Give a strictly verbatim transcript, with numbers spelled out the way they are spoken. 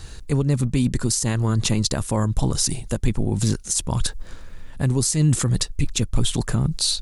It will never be because San Juan changed our foreign policy that people will visit the spot, and will send from it picture postal cards.